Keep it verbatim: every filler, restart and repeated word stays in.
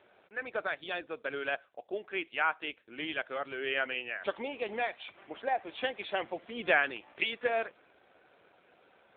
Nem igazán hiányzott belőle a konkrét játék lélekörlő élménye. Csak még egy meccs. Most lehet, hogy senki sem fog feedelni. Péter...